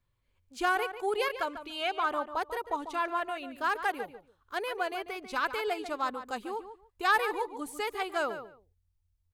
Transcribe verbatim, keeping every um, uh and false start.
જ્યારે કુરિયર કંપનીએ મારો પત્ર પહોંચાડવાનો ઇનકાર કર્યો અને મને તે જાતે લઈ જવાનું કહ્યું ત્યારે હું ગુસ્સે થઈ ગયો.